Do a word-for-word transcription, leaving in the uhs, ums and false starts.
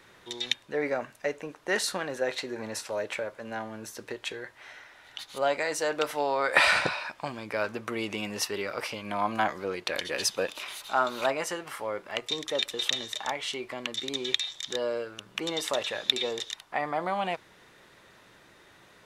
There we go. I think this one is actually the Venus flytrap, and that one's the picture. Like I said before, oh my god, the breathing in this video. Okay, no, I'm not really tired, guys, but um, like I said before, I think that this one is actually gonna be the Venus flytrap, because I remember when I